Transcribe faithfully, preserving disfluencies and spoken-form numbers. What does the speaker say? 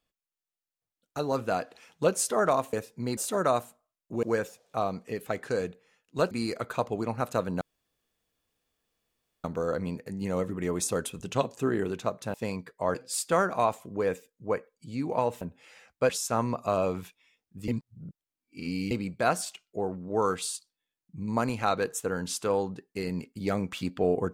I love that. Let's start off with, maybe start off with, with um, if I could, let be a couple. We don't have to have a number. I mean, you know, everybody always starts with the top three or the top ten. I think are start off with what you often, but some of the maybe best or worst money habits that are instilled in young people or